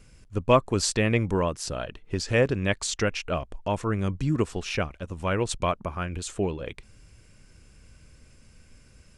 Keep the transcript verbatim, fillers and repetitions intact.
The buck was standing broadside, his head and neck stretched up, offering a beautiful shot at the vital spot behind his foreleg.